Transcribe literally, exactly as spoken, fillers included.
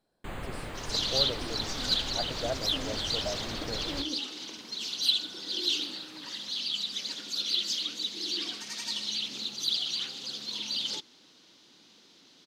to support us in academics so that we could.